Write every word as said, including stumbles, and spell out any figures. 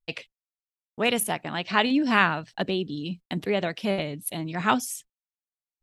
like, wait a second, like, how do you have a baby and three other kids and your house